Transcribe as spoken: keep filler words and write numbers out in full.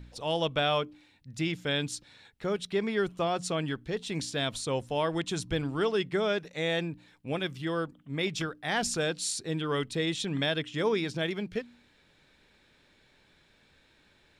It's all about defense. Coach, give me your thoughts on your pitching staff so far, which has been really good, and one of your major assets in your rotation, Maddox Yohe, is not even pitching.